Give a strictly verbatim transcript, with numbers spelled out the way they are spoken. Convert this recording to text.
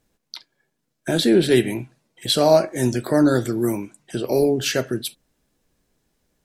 As he was leaving, he saw in the corner of the room his old shepherd's